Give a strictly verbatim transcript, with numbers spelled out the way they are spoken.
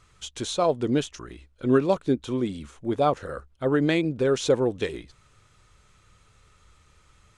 to solve the mystery, and reluctant to leave without her, I remained there several days.